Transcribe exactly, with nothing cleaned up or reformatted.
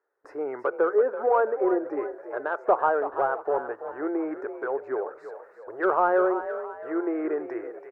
team, but there is one in Indeed, and that's the hiring platform that you need to build yours. When you're hiring, you need Indeed.